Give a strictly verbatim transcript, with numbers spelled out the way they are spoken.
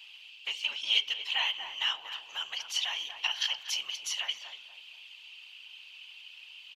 Beth yw hyd y pren nawr mewn metrau a chentimetrau?